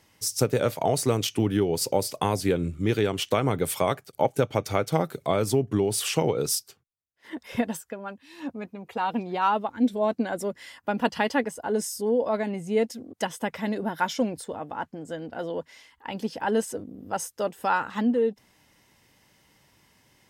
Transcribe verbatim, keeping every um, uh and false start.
Z D F-Auslandsstudios Ostasien Miriam Steimer gefragt, ob der Parteitag also bloß Show ist. Ja, das kann man mit einem klaren Ja beantworten. Also beim Parteitag ist alles so organisiert, dass da keine Überraschungen zu erwarten sind. Also eigentlich alles, was dort verhandelt